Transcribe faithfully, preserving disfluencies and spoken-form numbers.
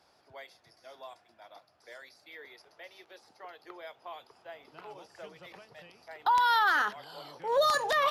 situation is no laughing matter. Very serious. And many of us are trying to do our part and stay indoors. So we need to maintain. Ah! What the